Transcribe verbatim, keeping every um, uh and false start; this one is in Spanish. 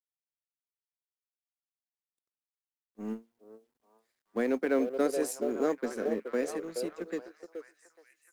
Mm, bueno, pero entonces, no, pues eh, puede ser un sitio que